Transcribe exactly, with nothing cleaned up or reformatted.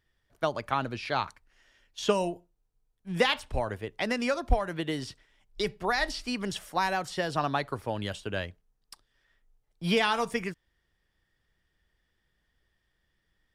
Felt like kind of a shock. So that's part of it. And then the other part of it is if Brad Stevens flat out says on a microphone yesterday, yeah, I don't think it's